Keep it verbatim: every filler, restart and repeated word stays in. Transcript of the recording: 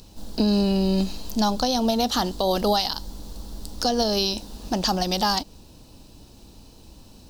อืมน้องก็ยังไม่ได้ผ่านโปรด้วยอ่ะก็เลยมันทำอะไรไม่ได้